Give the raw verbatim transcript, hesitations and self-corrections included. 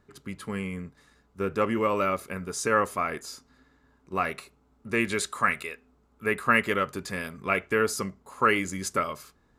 between the W L F and the Seraphites, like, they just crank it. They crank it up to ten. Like, there's some crazy stuff.